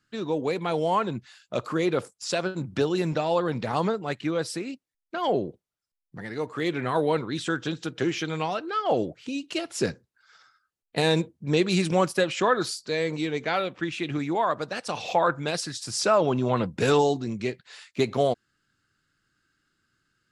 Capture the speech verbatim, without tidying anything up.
do? Go wave my wand and uh, create a seven billion dollars endowment like U S C? No. Am I going to go create an R one research institution and all that? No, he gets it. And maybe he's one step short of saying, you know, you got to appreciate who you are, but that's a hard message to sell when you want to build and get, get going.